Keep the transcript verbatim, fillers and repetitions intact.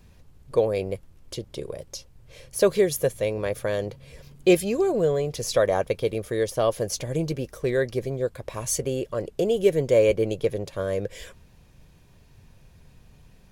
going to do it. So here's the thing, my friend. If you are willing to start advocating for yourself and starting to be clear, given your capacity on any given day at any given time,